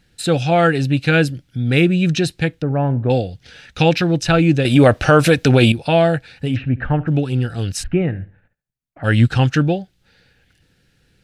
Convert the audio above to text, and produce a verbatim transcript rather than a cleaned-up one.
so hard is because maybe you've just picked the wrong goal. Culture will tell you that you are perfect the way you are, that you should be comfortable in your own skin. Are you comfortable?